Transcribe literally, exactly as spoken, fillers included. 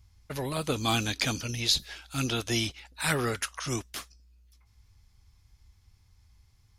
Several other minor companies under the Arad Group.